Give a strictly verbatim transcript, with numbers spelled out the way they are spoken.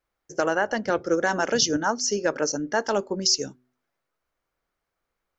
de la data en què el programa regional siga presentat a la Comissió.